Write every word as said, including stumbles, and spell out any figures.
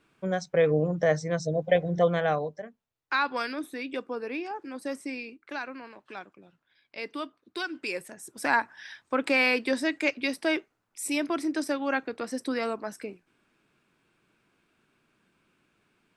unas preguntas y nos hacemos preguntas una a la otra. Ah, bueno, sí, yo podría. No sé si, claro, no, no, claro, claro. Eh, tú, tú empiezas, o sea, porque yo sé que yo estoy cien por ciento segura que tú has estudiado más que yo.